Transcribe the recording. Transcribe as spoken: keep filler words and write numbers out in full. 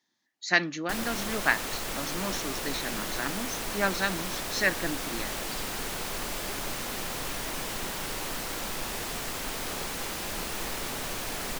Sant Joan dels llogats, els mossos deixen els amos i els amos cerquen criats.